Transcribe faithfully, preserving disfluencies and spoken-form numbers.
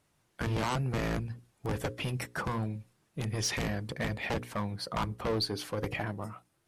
A young man with a pink comb in his hand and headphones on poses for the camera.